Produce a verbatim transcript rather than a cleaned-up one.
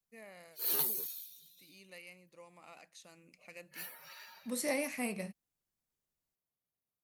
حاجة تقيلة يعني، دراما اكشن الحاجات دي؟ بصي اي حاجه.